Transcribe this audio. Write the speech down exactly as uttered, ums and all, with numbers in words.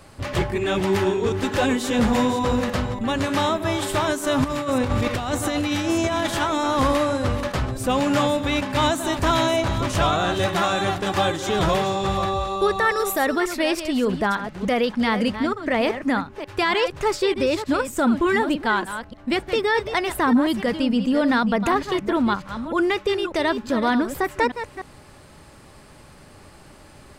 एक नवो उत्कर्ष हो मनमा विश्वास हो विकासनी आशा हो सौनो विकास थाय खुशहाल भारत वर्ष हो। પોતાનું સર્વશ્રેષ્ઠ યોગદાન દરેક નાગરિકનો પ્રયત્ન ત્યારે જ થશે દેશનો સંપૂર્ણ વિકાસ। વ્યક્તિગત અને સામૂહિક ગતિવિધિઓના બધા ક્ષેત્રોમાં ઉન્નતિની તરફ જવાનો સતત